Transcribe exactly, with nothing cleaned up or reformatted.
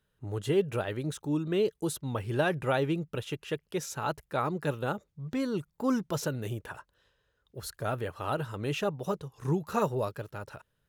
मुझे driving school में उस महिला ड्राइविंग प्रशिक्षक के साथ काम करना बिलकुल पसंद नहीं था। उसका व्यवहार हमेशा बहुत रूखा हुआ करता था।